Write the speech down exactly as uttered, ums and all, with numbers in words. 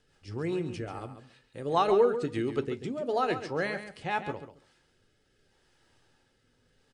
dream job. They have a lot of work to do, but they do have a lot of draft capital.